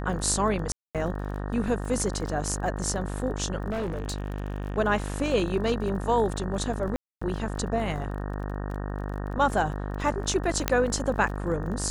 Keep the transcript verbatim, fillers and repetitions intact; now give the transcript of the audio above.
I'm sorry, Miss Gale, you have visited us at this unfortunate moment, when I fear you may be involved in whatever risk we have to bear. Mother, hadn't you better go into the back rooms?